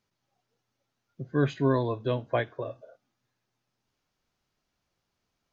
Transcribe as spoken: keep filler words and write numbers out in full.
The first rule of Don't Fight Club.